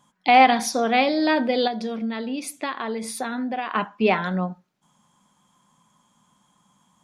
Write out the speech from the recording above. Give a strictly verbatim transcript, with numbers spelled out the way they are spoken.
Era sorella della giornalista Alessandra Appiano.